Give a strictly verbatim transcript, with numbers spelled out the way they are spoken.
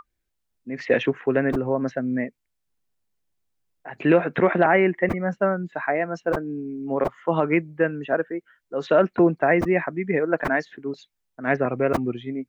نفسي اشوف فلان اللي هو مثلا مات. هتروح تروح لعيل تاني مثلا في حياة مثلا مرفهة جدا مش عارف ايه، لو سألته انت عايز ايه يا حبيبي هيقول لك انا عايز فلوس، انا عايز عربية لامبورجيني،